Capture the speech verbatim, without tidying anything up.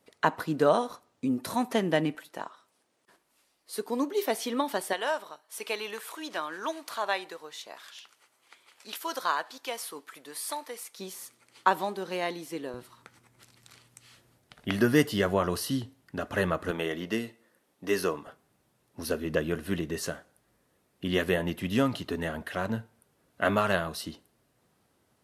à prix d'or une trentaine d'années plus tard. Ce qu'on oublie facilement face à l'œuvre, c'est qu'elle est le fruit d'un long travail de recherche. Il faudra à Picasso plus de cent esquisses avant de réaliser l'œuvre. Il devait y avoir aussi, d'après ma première idée, des hommes. Vous avez d'ailleurs vu les dessins. Il y avait un étudiant qui tenait un crâne, un marin aussi.